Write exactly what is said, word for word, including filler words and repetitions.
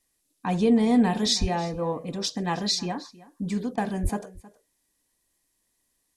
Aieneen harresia edo erosten harresia judutarrentzat